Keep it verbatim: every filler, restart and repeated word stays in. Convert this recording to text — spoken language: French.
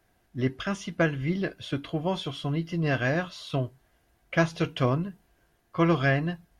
Les principales villes se trouvant sur son itinéraire sont Casterton, Coleraine,